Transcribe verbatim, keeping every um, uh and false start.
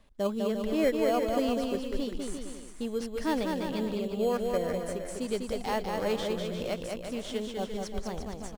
Though he appeared well pleased with peace, he was cunning in Indian warfare and succeeded to admiration in the execution of his plans.